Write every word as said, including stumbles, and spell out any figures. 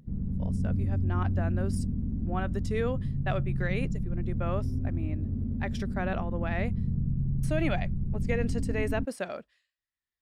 So if you have not done those, one of the two, that would be great. If you want to do both, I mean, extra credit all the way. So anyway, let's get into today's episode.